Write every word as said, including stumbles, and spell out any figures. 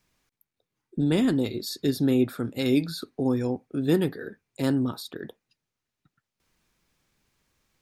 Mayonnaise is made from eggs, oil, vinegar, and mustard.